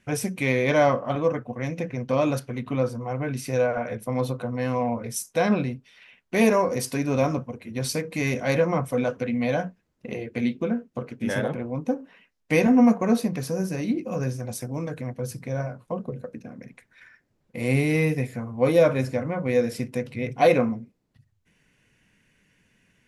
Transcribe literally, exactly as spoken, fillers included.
Parece que era algo recurrente que en todas las películas de Marvel hiciera el famoso cameo Stanley, pero estoy dudando porque yo sé que Iron Man fue la primera eh, película, porque te hice la Claro. pregunta, pero no me acuerdo si empezó desde ahí o desde la segunda, que me parece que era Hulk o el Capitán América. Eh, deja, voy a arriesgarme, voy a decirte que Iron Man.